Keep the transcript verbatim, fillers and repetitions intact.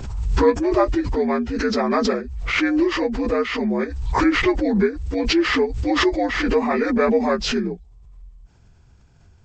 প্রত্নতাত্ত্বিক প্রমাণ থেকে জানা যায় সিন্ধু সভ্যতার সময় খ্রিস্টপূর্বে পঁচিশশো পশুকর্ষিত হালের ব্যবহার ছিল।